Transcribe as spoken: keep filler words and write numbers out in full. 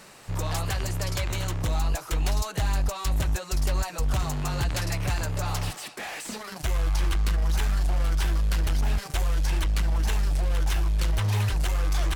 Данность на не вилком, нахуй мудаков, отдалук тела мелком, молодой на канон топ.